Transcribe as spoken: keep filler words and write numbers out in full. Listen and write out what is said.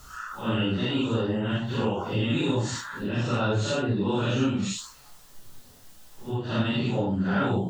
con el técnico de nuestros enemigos, de nuestros adversarios de Boca Juniors, justamente con Gago.